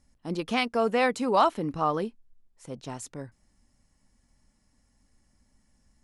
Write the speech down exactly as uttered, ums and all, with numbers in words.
"And you can't go there too often, Polly," said Jasper.